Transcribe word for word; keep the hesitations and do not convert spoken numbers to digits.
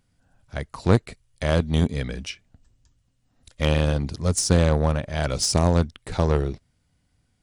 I click Add New Image. And let's say I want to add a solid color